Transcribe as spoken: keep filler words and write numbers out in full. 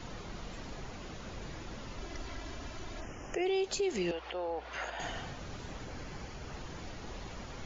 перейти в ютуб